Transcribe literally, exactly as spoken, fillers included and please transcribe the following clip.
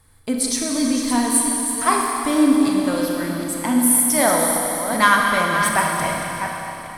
It's truly because I've been in those rooms and still not been respected.